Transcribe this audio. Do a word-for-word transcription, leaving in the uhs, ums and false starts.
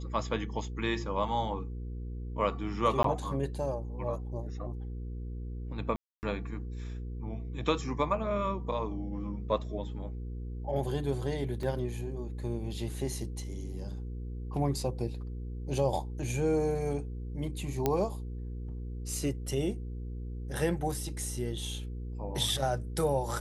Enfin, c'est pas du crossplay, c'est vraiment euh, voilà, deux jeux à part. Notre méta, voilà, ouais, c'est ça. Ouais. On n'est pas mal avec eux. Bon. Et toi, tu joues pas mal euh, ou pas ou pas trop en ce moment? En vrai de vrai, le dernier jeu que j'ai fait, c'était euh, comment il s'appelle? Genre jeu multijoueur, c'était Rainbow Six Siege. Oh. J'adore.